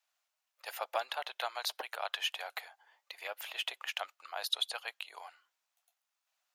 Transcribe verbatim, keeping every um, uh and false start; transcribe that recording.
Der Verband hatte damals Brigadestärke, die Wehrpflichtigen stammten meist aus der Region.